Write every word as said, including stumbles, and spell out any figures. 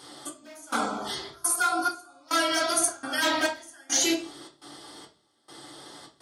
Aslan da san, Layla da san, Levent de san, Şif